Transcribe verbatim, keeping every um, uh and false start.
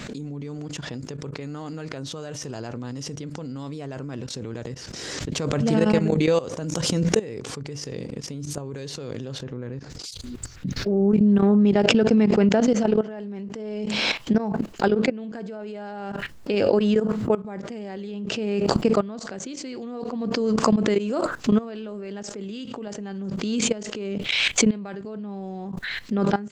y murió mucha gente porque no, no alcanzó a darse la alarma. En ese tiempo no había alarma en los celulares. De hecho, a partir claro. de que murió tanta gente fue que se, se instauró eso en los celulares. Uy, no, mira que lo que me cuentas es algo realmente, no, algo que nunca yo había eh, oído por parte de alguien que, que conozca, ¿sí? Sí, uno, como tú, como te digo, uno lo ve en las películas, en las noticias, que sin embargo no, no tan